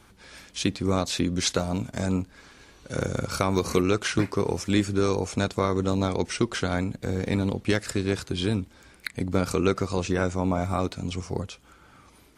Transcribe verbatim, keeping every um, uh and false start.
situatie bestaan. En uh, gaan we geluk zoeken of liefde of net waar we dan naar op zoek zijn uh, in een objectgerichte zin. Ik ben gelukkig als jij van mij houdt enzovoort.